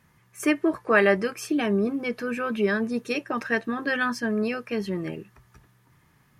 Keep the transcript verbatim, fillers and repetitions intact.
C'est pourquoi la doxylamine n'est aujourd'hui indiquée qu'en traitement de l'insomnie occasionnelle.